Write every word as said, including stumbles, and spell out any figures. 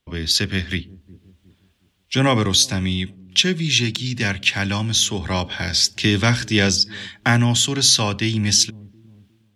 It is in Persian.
سپهری. جناب رستمی، چه ویژگی در کلام سهراب هست که وقتی از عناصر ساده‌ای مثل